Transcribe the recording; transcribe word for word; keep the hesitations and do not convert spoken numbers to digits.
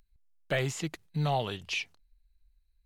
Basic knowledge.